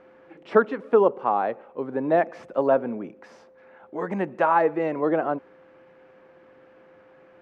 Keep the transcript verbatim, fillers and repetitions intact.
Church at Philippi, over the next eleven weeks, we're going to dive in, we're going to